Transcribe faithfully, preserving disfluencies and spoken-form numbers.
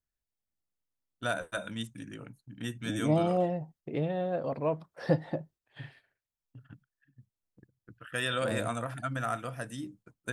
لا لا، مية مليون، مية مليون دولار. ياه ياه قربت. تخيل، هو ايه، انا راح امن على اللوحه دي،